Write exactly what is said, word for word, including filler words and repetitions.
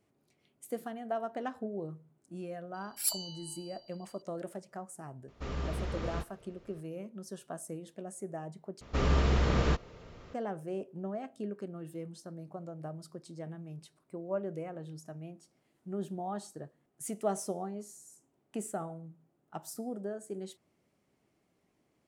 Stefania andava pela rua e ela, como dizia, é uma fotógrafa de calçada. Ela fotografa aquilo que vê nos seus passeios pela cidade cotidiana. O que ela vê não é aquilo que nós vemos também quando andamos cotidianamente, porque o olho dela, justamente, nos mostra situações que são absurdas, inesperadas.